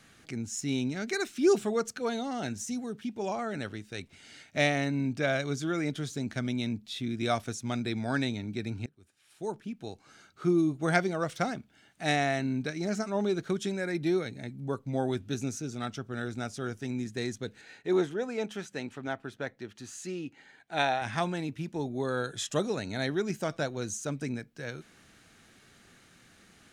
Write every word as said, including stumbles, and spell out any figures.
and seeing, you know, get a feel for what's going on, see where people are and everything. And uh, it was really interesting coming into the office Monday morning and getting hit with four people who were having a rough time. And, uh, you know, it's not normally the coaching that I do. I, I work more with businesses and entrepreneurs and that sort of thing these days. But it was really interesting from that perspective to see uh, how many people were struggling. And I really thought that was something that... Uh,